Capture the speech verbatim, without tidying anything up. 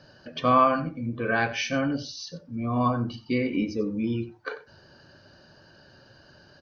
Turn interactions, muon decay is weak.